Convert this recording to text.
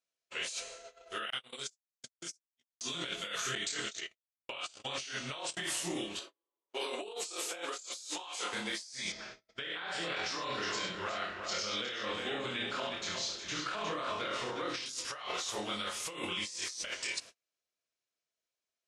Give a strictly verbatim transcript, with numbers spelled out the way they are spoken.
Their analysis limit their creativity, but one should not be fooled. For the wolves of Fenris are smarter than they seem. They act like drunkards and braggarts as a layer of woven incompetence to cover up their ferocious prowess for when their foe least expected.